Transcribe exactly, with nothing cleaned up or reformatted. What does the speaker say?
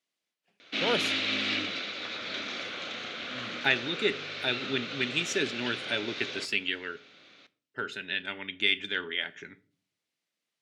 Of course. I look at I, when when he says north, I look at the singular person, and I want to gauge their reaction.